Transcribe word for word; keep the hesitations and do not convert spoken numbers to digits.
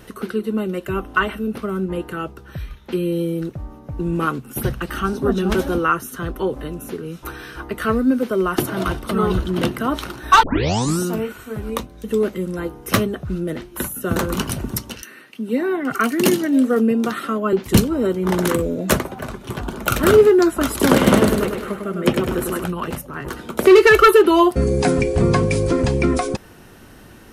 To quickly do my makeup, I haven't put on makeup in months. Like I can't remember the last time. Oh, and silly. I can't remember the last time I put on makeup. So pretty. To do it in like ten minutes. So yeah, I don't even remember how I do it anymore. I don't even know if I still have like proper makeup that's like not expired. Silly, can I close the door?